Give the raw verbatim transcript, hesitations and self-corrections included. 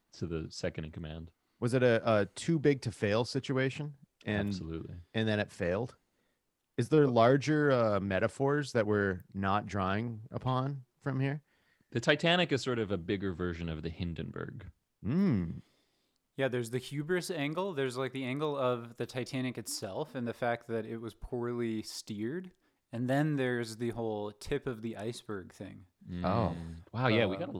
to the second in command. Was it a, a too big to fail situation? And, Absolutely. And then it failed? Is there larger uh, metaphors that we're not drawing upon from here? The Titanic is sort of a bigger version of the Hindenburg. Mm. Yeah, there's the hubris angle. There's like the angle of the Titanic itself and the fact that it was poorly steered. And then there's the whole tip of the iceberg thing. Mm. Oh, wow. Yeah, uh, we got a